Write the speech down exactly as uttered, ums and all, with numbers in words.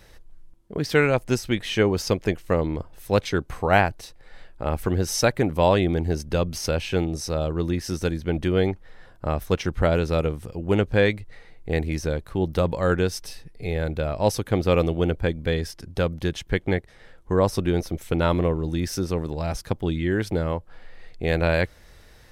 We started off this week's show with something from Fletcher Pratt uh, from his second volume in his Dub Sessions uh, releases that he's been doing. Uh, Fletcher Pratt is out of Winnipeg, and he's a cool dub artist, and uh, also comes out on the Winnipeg-based Dub Ditch Picnic, who are also doing some phenomenal releases over the last couple of years now. And I